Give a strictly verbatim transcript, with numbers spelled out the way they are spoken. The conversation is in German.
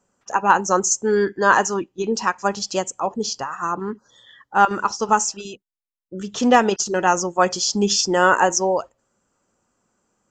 Aber ansonsten, ne, also jeden Tag wollte ich die jetzt auch nicht da haben. Ähm, auch sowas wie, wie Kindermädchen oder so wollte ich nicht, ne? Also